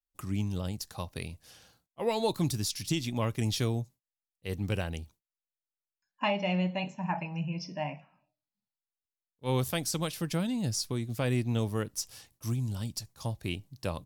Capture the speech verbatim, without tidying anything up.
Greenlight Copy. A warm welcome to the Strategic Marketing Show, Aidan Bidani. Hi David, thanks for having me here today. Well, thanks so much for joining us. Well, you can find Aidan over at greenlight copy dot